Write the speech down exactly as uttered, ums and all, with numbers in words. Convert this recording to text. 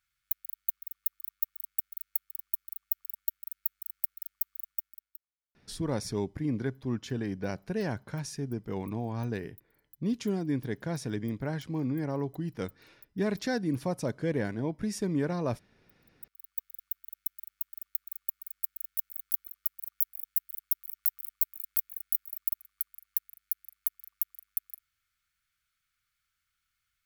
Sura se opri în dreptul celei de-a treia case de pe o nouă alee. Niciuna dintre casele din preajmă nu era locuită, iar cea din fața căreia ne oprisem era la